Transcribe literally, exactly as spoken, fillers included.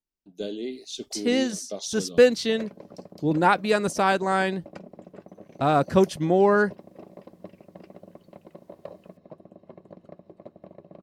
His suspension will not be on the sideline. Uh, Coach Moore